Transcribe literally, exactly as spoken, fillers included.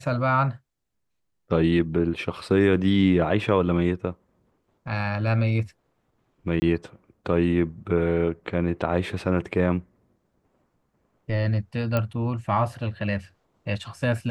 اسأل بقى عنها. طيب الشخصية دي عايشة ولا ميتة؟ آه لا، ميتة. ميتة. طيب آه، كانت عايشة سنة كام؟ كانت تقدر تقول في عصر الخلافة. هي شخصية